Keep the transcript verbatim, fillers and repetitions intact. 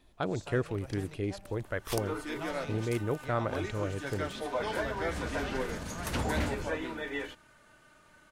I went carefully through the case point by point, and he made no comment until I had finished.